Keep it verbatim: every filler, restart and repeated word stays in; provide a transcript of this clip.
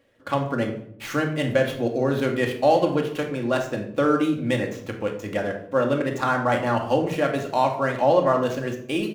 comforting shrimp and vegetable orzo dish, all of which took me less than thirty minutes to put together. For a limited time right now, Home Chef is offering all of our listeners eight